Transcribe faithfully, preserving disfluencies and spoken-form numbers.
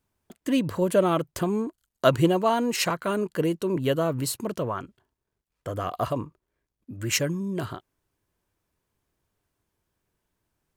रात्रिभोजनार्थम् अभिनवान् शाकान् क्रेतुं यदा विस्मृतवान् तदा अहं विषण्णः।